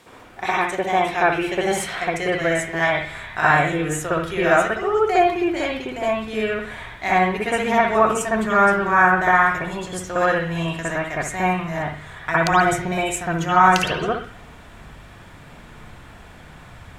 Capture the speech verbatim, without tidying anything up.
I have to thank hubby for this. I did last night. Uh, he was so cute. I was like, oh, thank you, thank you, thank you. And because he had bought me some jars a while back, and he just thought of me because I kept saying that I wanted to make some jars that looked